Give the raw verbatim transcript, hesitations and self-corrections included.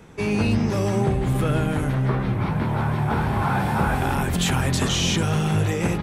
Over. I've tried to shut it